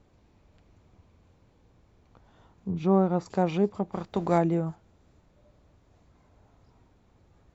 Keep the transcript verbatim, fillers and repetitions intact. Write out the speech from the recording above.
джой расскажи про португалию